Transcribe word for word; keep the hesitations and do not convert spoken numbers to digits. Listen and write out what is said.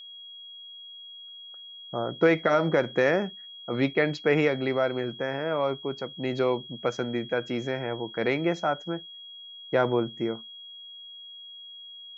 हाँ, तो एक काम करते हैं, वीकेंड्स पे ही अगली बार मिलते हैं और कुछ अपनी जो पसंदीदा चीजें हैं वो करेंगे साथ में। क्या बोलती हो?